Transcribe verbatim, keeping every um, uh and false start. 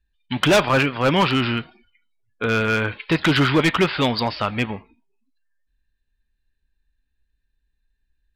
Donc là, vra vraiment, je... je euh, peut-être que je joue avec le feu en faisant ça, mais bon.